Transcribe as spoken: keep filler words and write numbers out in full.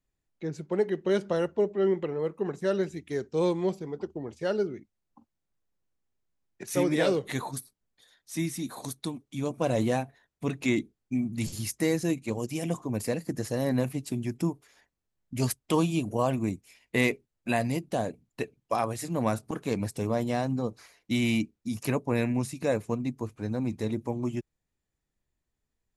Que se supone que puedes pagar por premium para no ver comerciales y que de todos modos te mete comerciales, güey. Está sí, odiado. Mira, que justo, sí, sí, justo iba para allá, porque dijiste eso de que odias los comerciales que te salen en Netflix o en YouTube. Yo estoy igual, güey. Eh, la neta, te- a veces nomás porque me estoy bañando y, y quiero poner música de fondo y pues prendo mi tele y pongo YouTube.